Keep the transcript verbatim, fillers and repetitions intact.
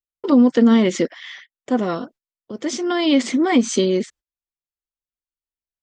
と思ってないですよ。ただ、私の家狭いし